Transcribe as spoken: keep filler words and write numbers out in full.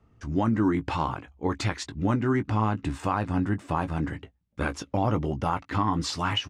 WonderyPod or text WonderyPod to five hundred five hundred. That's audible dot com slash